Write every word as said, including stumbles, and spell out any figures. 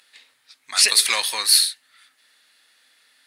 Marcos sí. flojos.